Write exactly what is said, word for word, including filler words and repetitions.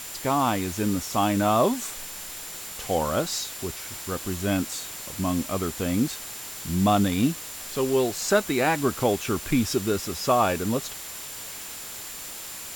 Sky is in the sign of Taurus, which represents, among other things, money. So we'll set the agriculture piece of this aside and let's